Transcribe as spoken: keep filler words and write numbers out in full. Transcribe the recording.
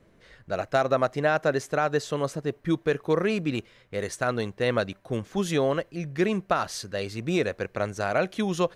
Dalla tarda mattinata le strade sono state più percorribili e, restando in tema di confusione, il Green Pass da esibire per pranzare al chiuso